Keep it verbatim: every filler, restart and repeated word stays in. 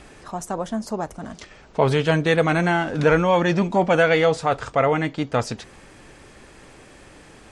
خواسته باشن صحبت کنن. فوزیه جان ډیره مننه. درنو اوریدونکو په دغه یو ساعت خبرونه کې تاسو